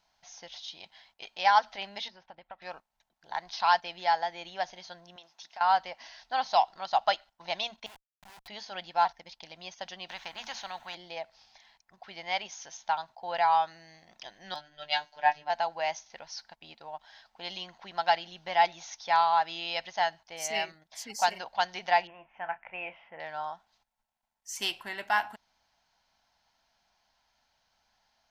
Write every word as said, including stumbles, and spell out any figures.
esserci e, e altre invece sono state proprio lanciate via alla deriva, se ne sono dimenticate. Non lo so, non lo so. Poi ovviamente io sono di parte perché le mie stagioni preferite sono quelle in cui Daenerys sta ancora, mh, non, non è ancora arrivata a Westeros, capito? Quelle lì in cui magari libera gli schiavi, è presente? Sì, Mh, sì, sì. Quando, quando i draghi iniziano a crescere, no? Sì, quelle pa-